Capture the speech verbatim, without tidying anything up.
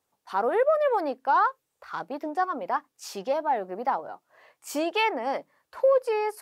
바로 일 번을 보니까 답이 등장합니다. 지게발급이 나와요. 지게는 토지